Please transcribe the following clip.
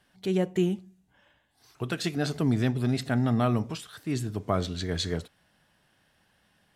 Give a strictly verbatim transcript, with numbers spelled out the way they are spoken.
Και γιατί? Όταν ξεκινάς από το μηδέν που δεν έχεις κανέναν άλλον, πώς χτίζεται το puzzle σιγά σιγά?